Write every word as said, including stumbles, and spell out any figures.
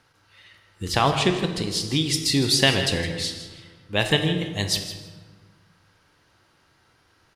The township contains these two cemeteries: Bethany and Sp